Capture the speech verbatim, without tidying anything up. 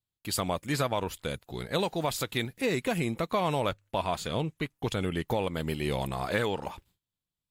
samat lisävarusteet kuin elokuvassakin, eikä hintakaan ole paha, se on pikkusen yli kolme miljoonaa euroa.